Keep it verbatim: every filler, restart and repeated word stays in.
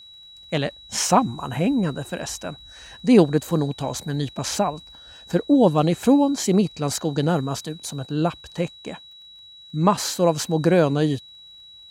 Eller sammanhängande förresten. Det ordet får nog tas med en nypa salt. För ovanifrån ser Mittlandsskogen närmast ut som ett lapptäcke. Massor av små gröna ytor